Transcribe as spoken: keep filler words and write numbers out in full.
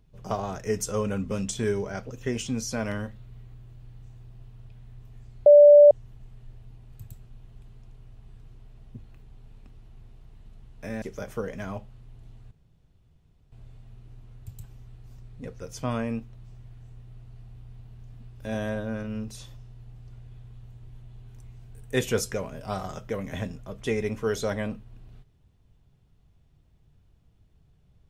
uh, its own Ubuntu Application Center. And skip that for right now. Yep, that's fine. And it's just going uh, going ahead and updating for a second.